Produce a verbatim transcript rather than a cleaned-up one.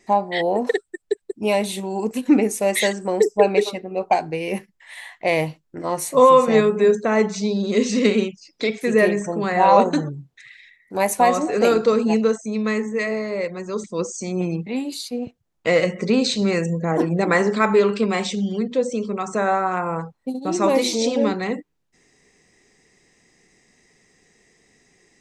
Por favor, me ajuda, abençoa essas mãos que vai mexer no meu cabelo. É, nossa, Oh, meu Deus, sinceramente, tadinha, gente. O que que fizeram fiquei isso com com ela? trauma. Mas faz Nossa, um eu- não, eu tempo tô já. rindo assim, mas é, mas eu sou assim, Triste. é, é triste mesmo, cara. Ainda mais o cabelo que mexe muito assim com nossa Sim, nossa autoestima, imagina. né?